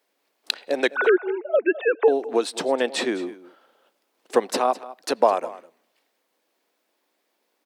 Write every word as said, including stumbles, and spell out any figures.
And the curtain of the temple was torn in two from top to bottom.